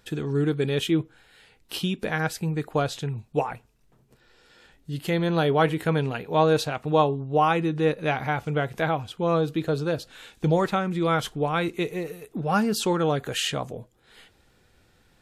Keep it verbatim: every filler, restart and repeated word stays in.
to the root of an issue, keep asking the question, why? You came in late. Why'd you come in late? Well, this happened. Well, why did that happen back at the house? Well, it's because of this. The more times you ask why, it, it, why is sort of like a shovel.